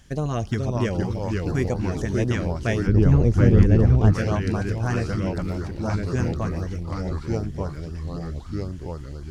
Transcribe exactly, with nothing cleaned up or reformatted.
ไม่ต้องรอคิวครับเดี๋ยวคุยกับหมอเสร็จแล้วเดี๋ยวไปที่ห้องเอ็กซเรย์แล้วเดี๋ยวอาจจะรอมาสิบห้านาทีกับเครื่องก่อนอะไรอย่างเงี้ยเครื่องก่อนอะไรอย่างเงี้ยเครื่องก่อนอะไร